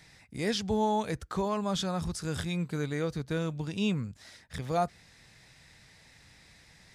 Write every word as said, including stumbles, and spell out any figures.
יש בו את כל מה שאנחנו צריכים כדי להיות יותר בריאים. חברת